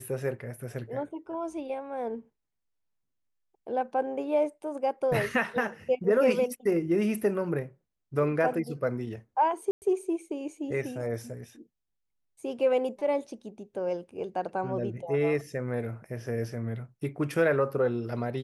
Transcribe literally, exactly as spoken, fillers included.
Está cerca, está No cerca. sé cómo se llaman. La pandilla, estos gatos que, que, Ya lo que ven. dijiste, ya dijiste el nombre. Don Gato y su Pandi- pandilla. Ah, sí, sí, sí, sí, sí, sí, Esa, esa, sí. esa. Sí, que Benito era el chiquitito, el, el Ándale, tartamudito, ¿no? ese mero, ese, ese mero. Y Cucho era el otro, el amarillo.